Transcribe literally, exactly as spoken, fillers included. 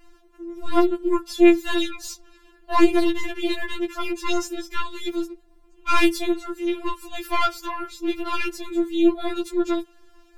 One or two things. I'm gonna be here in the contest is gonna leave an iTunes review, hopefully five stars. Leave an iTunes review or the Twitter.